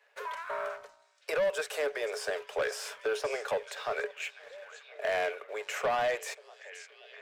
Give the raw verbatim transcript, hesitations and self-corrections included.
it all just can't be in the same place. There's something called tonnage, and we try to